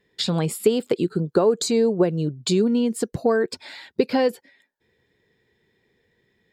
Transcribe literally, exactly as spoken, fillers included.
safe that you can go to when you do need support, because